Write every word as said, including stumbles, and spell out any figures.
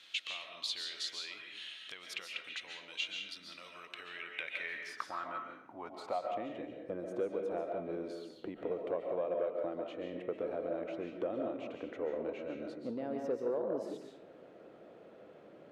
problem seriously, they would start to control emissions, and then over a period of decades, climate would stop changing. And instead what's happened is people have talked a lot about climate change, but they haven't actually done much to control emissions. And now he says, we're almost